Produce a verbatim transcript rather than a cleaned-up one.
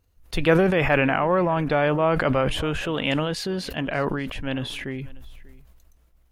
Together they had an hour-long dialogue about social analysis and outreach ministry.